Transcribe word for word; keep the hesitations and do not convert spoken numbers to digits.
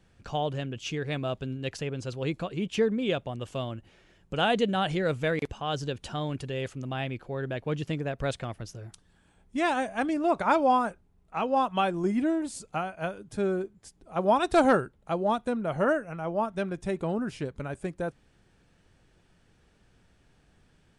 called him to cheer him up, and Nick Saban says, well, he called, he cheered me up on the phone. But I did not hear a very positive tone today from the Miami quarterback. What did you think of that press conference there? Yeah, I, I mean, look, I want I want my leaders uh, uh, to – I want it to hurt. I want them to hurt, and I want them to take ownership, and I think that –